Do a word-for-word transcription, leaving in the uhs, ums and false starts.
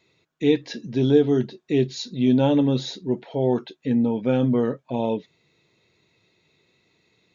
It delivered its unanimous report in November of